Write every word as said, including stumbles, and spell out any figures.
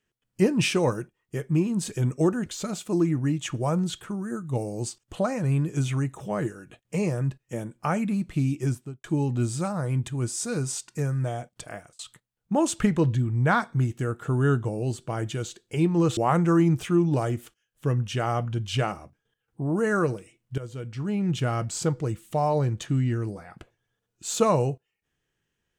In short, it means in order to successfully reach one's career goals, planning is required, and an I D P is the tool designed to assist in that task. Most people do not meet their career goals by just aimless wandering through life from job to job. Rarely does a dream job simply fall into your lap. So,